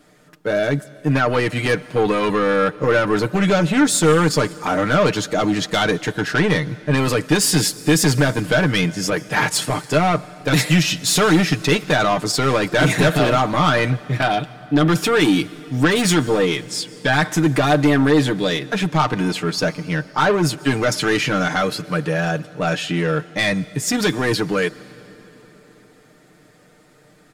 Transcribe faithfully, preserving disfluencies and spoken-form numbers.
bag. And that way, if you get pulled over or whatever, it's like, what do you got here, sir? It's like, I don't know. It just got, we just got it trick or treating. And it was like, this is this is methamphetamine. He's like, that's fucked up. That's you should, sir. You should take that, officer. Like, that's yeah. definitely not mine. Yeah. Number three, razor blades. Back to the goddamn razor blade. I should pop into this for a second here. I was doing restoration on a house with my dad last year, and it seems like razor blade.